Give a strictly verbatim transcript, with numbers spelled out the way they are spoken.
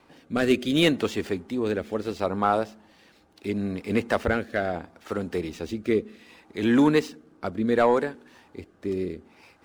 más de quinientos efectivos de las Fuerzas Armadas en, en esta franja fronteriza. Así que el lunes, a primera hora, este,